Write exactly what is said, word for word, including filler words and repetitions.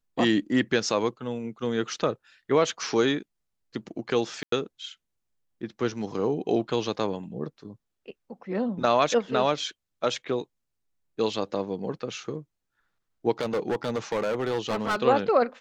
Pá, E, e pensava que não, que não ia gostar. Eu acho que foi tipo o que ele fez e depois morreu, ou o que ele já estava morto. e- o quê? Não, acho Ele que não, fez. acho, acho que ele, ele já estava morto, acho eu. Wakanda, Wakanda Forever, ele já Está a não falar do entrou. né? ator que